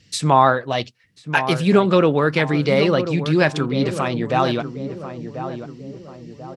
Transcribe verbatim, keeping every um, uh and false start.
smart, like smart, if you don't go to work every day, like you do have to redefine your value.